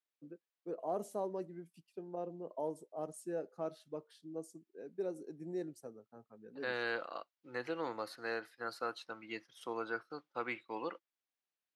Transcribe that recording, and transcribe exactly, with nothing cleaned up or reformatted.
Böyle arsa alma gibi bir fikrin var mı? Al, arsaya karşı bakışın nasıl? E, biraz dinleyelim senden kankam ya. Ne Ee, a- neden olmasın? Eğer finansal açıdan bir getirisi olacaksa tabii ki olur.